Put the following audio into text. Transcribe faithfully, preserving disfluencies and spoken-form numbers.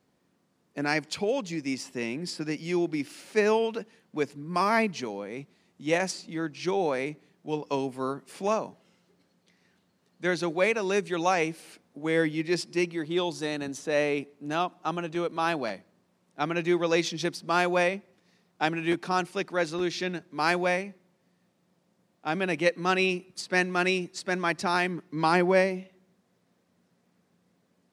And I've told you these things so that you will be filled with my joy. Yes, your joy will overflow. There's a way to live your life where you just dig your heels in and say, no, I'm going to do it my way. I'm going to do relationships my way. I'm going to do conflict resolution my way. I'm going to get money, spend money, spend my time my way.